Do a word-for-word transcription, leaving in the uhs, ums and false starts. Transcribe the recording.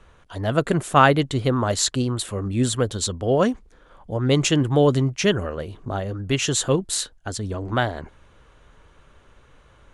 I never confided to him my schemes for amusement as a boy, or mentioned more than generally my ambitious hopes as a young man.